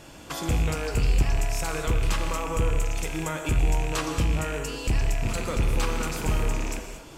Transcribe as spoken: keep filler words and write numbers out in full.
Solid, don't keep my word. Can't be my equal, I don't know what you heard. Crack up the phone, I swear.